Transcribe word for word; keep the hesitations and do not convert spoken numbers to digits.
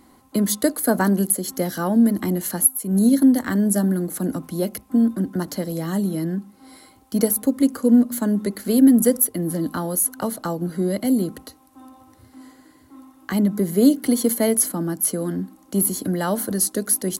Im Stück verwandelt sich der Raum in eine faszinierende Ansammlung von Objekten und Materialien, die das Publikum von bequemen Sitzinseln aus auf Augenhöhe erlebt. Eine bewegliche Felsformation, die sich im Laufe des Stücks durch